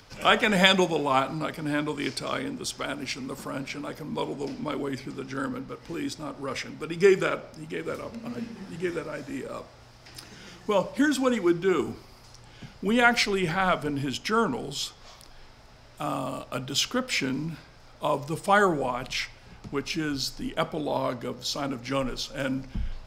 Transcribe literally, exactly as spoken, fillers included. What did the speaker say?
I can handle the Latin, I can handle the Italian, the Spanish, and the French, and I can muddle the, my way through the German, but please not Russian. But he gave that, he gave that up. He gave that idea up. Well, here's what he would do. We actually have in his journals uh, a description of the Fire Watch, which is the epilogue of the Sign of Jonas. And